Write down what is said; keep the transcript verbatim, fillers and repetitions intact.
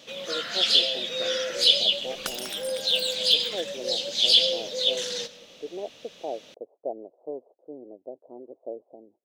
did not suffice to stem the full stream of their conversation.